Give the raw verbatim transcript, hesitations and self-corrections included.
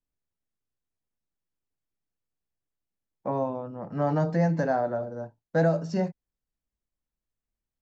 O no, no, no estoy enterado, la verdad. Pero sí es,